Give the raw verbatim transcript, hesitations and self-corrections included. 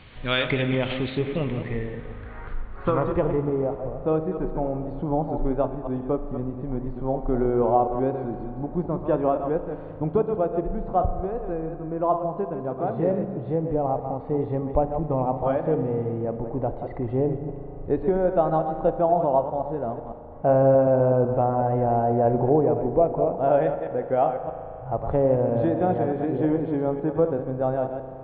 Ouais. Que les meilleures choses se font, donc euh, ça aussi, des meilleurs, quoi. Ça aussi, c'est ce qu'on me dit souvent, c'est ce que les artistes de hip-hop qui viennent ici me disent souvent, que le rap U S, beaucoup s'inspirent du rap U S. Donc toi, tu devrais être plus rap U S, mais le rap français, t'aimes bien quand même? J'aime, j'aime bien le rap français, j'aime pas tout dans le rap français, ouais. Mais il y a beaucoup d'artistes que j'aime. Est-ce que t'as un artiste référence dans le rap français, là? Euh, ben, il y a, y a le gros, il y a Booba, quoi. Ah ouais, d'accord. Après... Euh, j'ai, tiens, j'ai, j'ai, j'ai, j'ai eu un de ses potes la semaine dernière.